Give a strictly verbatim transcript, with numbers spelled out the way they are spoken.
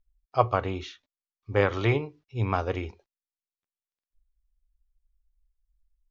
a París, Berlín y Madrid.